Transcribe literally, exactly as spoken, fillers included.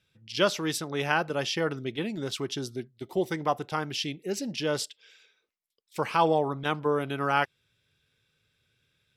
just recently had that I shared in the beginning of this, which is the, the cool thing about the time machine isn't just for how I'll remember and interact